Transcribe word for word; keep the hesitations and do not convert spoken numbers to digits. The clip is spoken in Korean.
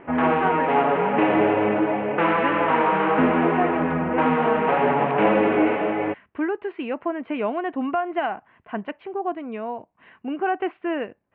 블루투스 이어폰은 제 영혼의 동반자, 단짝 친구거든요. 뭉크라테스